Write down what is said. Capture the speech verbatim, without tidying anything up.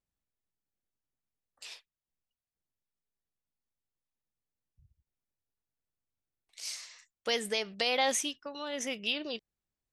Pues de ver así como de seguir,